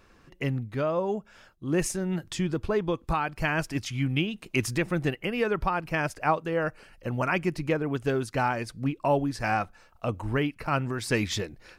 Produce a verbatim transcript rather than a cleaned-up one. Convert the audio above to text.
And go listen to the Playbook podcast. It's unique. It's different than any other podcast out there. And when I get together with those guys, we always have a great conversation.